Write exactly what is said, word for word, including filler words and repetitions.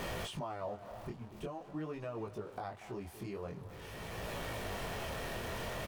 smile, but you don't really know what they're actually feeling.